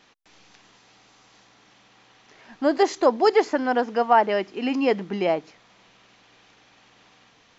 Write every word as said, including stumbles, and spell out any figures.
ну ты что будешь со мной разговаривать или нет блядь